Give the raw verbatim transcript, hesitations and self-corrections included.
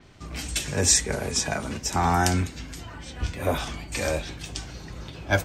This guy's having a time. Oh my God.